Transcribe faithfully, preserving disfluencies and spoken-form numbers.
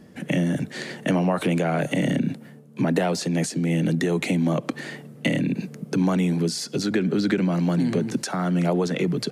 and and my marketing guy, and my dad was sitting next to me, and a deal came up, and the money was it was a good it was a good amount of money, mm-hmm. but the timing I wasn't able to